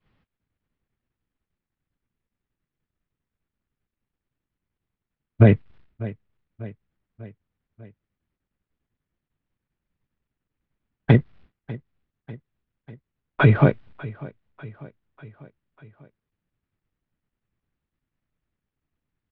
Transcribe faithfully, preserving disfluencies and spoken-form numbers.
はい。はい。はい。はい。はい。はい。はい。はい。はい。はい。はい。はい。はい。はい。はい。はい。はい。はい。はい。